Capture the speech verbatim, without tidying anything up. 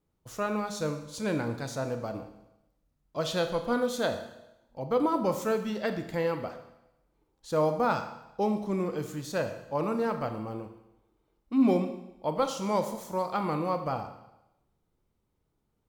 Ofra no asɛm sene nankasa ne ba no. Ɔhyɛ papa no sɛ ɔbɛma abɔfra bi adi kan aba. Sɛ ɔba a ɔnku no ɛfiri sɛ ɔno ne aba no ma no. Mmom, ɔbɛsoma ɔfoforɔ ama no aba a